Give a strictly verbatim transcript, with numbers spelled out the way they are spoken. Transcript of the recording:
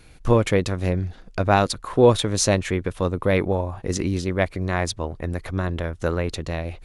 portrait of him about a quarter of a century before the Great War is easily recognizable in the commander of the later day.